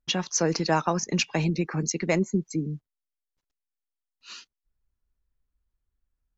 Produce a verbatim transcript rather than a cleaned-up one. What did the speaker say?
Die Gemeinschaft sollte daraus entsprechende Konsequenzen ziehen.